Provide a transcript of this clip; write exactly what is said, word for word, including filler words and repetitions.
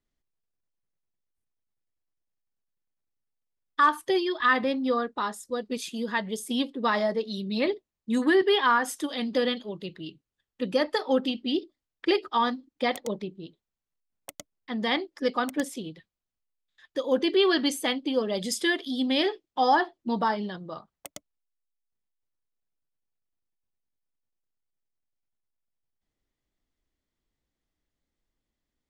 After you add in your password, which you had received via the email, you will be asked to enter an O T P. To get the O T P, click on Get O T P and then click on Proceed. The O T P will be sent to your registered email or mobile number.